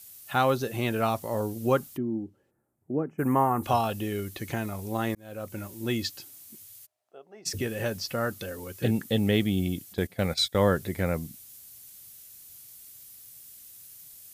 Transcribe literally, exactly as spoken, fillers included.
how is it handed off, or what do what should Ma and Pa do to kind of line that up and at least at least get a head start there with it? And and maybe to kind of start to kind of